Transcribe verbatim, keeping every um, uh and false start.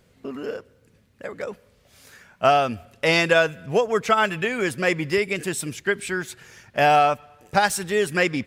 There we go. Um, and uh, what we're trying to do is maybe dig into some scriptures, uh, passages, maybe